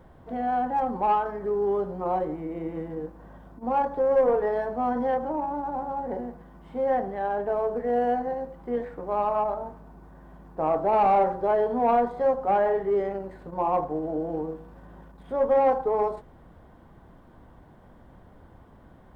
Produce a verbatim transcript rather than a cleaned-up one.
Манлюдної, матуле мене баре, ще не догребти шва. Та даждай носю кайлінг смабус, суботу